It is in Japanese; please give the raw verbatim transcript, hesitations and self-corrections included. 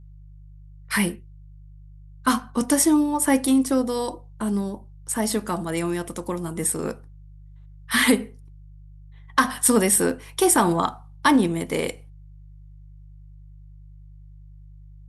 はい。あ、私も最近ちょうど、あの、最終巻まで読み終わったところなんです。はい。あ、そうです。K さんはアニメで、